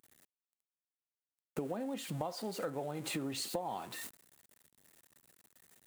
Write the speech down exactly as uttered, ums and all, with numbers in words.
the way in which muscles are going to respond